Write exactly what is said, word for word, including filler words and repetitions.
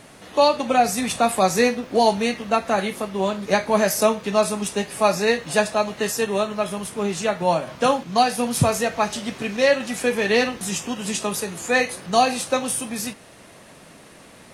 Todo o Brasil está fazendo o aumento da tarifa do ônibus. É a correção que nós vamos ter que fazer. Já está no terceiro ano, nós vamos corrigir agora. Então, nós vamos fazer a partir de primeiro de fevereiro. Os estudos estão sendo feitos. Nós estamos subsidiando.